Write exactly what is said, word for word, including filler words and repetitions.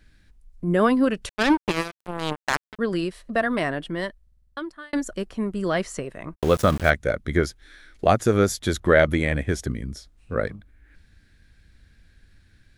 Knowing who to turn to means relief, better management. Sometimes it can be life-saving. Let's unpack that, because lots of us just grab the antihistamines, right?